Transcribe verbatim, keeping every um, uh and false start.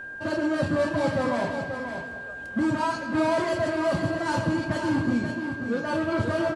Gloria per i nostri martiri caduti.